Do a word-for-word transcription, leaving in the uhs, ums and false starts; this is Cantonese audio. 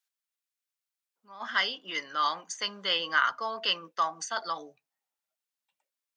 我喺元朗聖地牙哥徑盪失路